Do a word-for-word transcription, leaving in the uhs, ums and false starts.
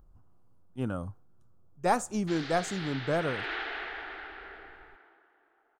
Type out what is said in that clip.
you know. That's even that's even better.